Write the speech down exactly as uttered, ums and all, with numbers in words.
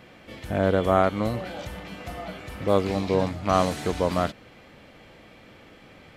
erre várnunk, de azt gondolom nálunk jobban meg.